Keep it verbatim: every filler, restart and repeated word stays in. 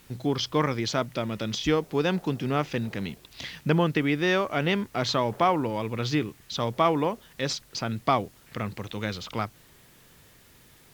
Un curs corre dissabte amb atenció, podem continuar fent camí. De Montevideo anem a São Paulo, al Brasil. São Paulo és Sant Pau, però en portuguès, esclar.